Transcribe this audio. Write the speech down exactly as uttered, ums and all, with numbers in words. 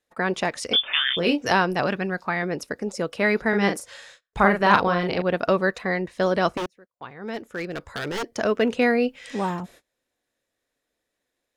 background checks. Um, that would have been requirements for concealed carry permits. Part of that one, it would have overturned Philadelphia's requirement for even a permit to open carry. Wow.